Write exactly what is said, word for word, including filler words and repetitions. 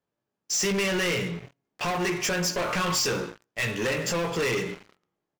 Simei Lane, Public Transport Council and Lentor Plain.